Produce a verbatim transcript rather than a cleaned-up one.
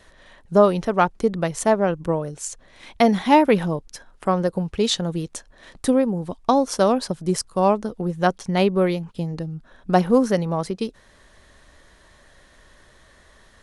though interrupted by several broils, and Harry hoped, from the completion of it, to remove all source of discord with that neighbouring kingdom, by whose animosity